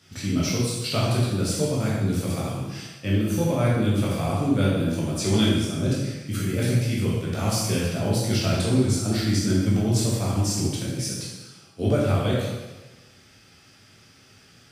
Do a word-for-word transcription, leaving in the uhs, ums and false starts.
Klimaschutz startet in das vorbereitende Verfahren. Im vorbereitenden Verfahren werden Informationen gesammelt, die für die effektive und bedarfsgerechte Ausgestaltung des anschließenden Geburtsverfahrens notwendig sind. Robert Habeck,